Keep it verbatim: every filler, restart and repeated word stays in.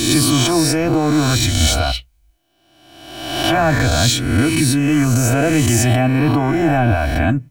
cesurca uzaya doğru yola çıkmışlar. Ve arkadaş gökyüzünde yıldızlara ve gezegenlere doğru ilerlerken